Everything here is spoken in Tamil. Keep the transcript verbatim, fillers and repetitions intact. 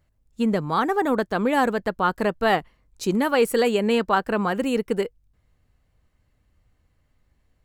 இந்த மாணவனோட தமிழ் ஆர்வத்த பாக்கறப்ப சின்ன வயசுல என்னைய பாக்கற மாதிரி இருக்குது.